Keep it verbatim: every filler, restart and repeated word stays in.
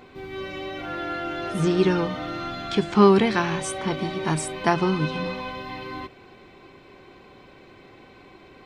زیرا که فارغ است طبیب از دوای ما.